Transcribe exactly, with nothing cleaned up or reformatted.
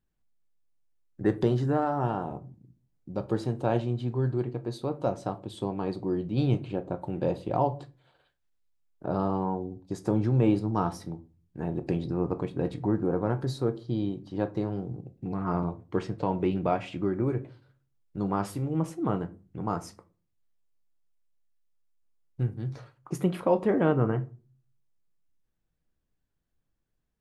Depende da, da porcentagem de gordura que a pessoa tá. Se é uma pessoa mais gordinha, que já tá com B F alto, ahn, questão de um mês no máximo, né? Depende do- da quantidade de gordura. Agora, a pessoa que, que já tem um, uma percentual bem baixa de gordura, no máximo uma semana, no máximo. Uhum. Porque você tem que ficar alternando, né?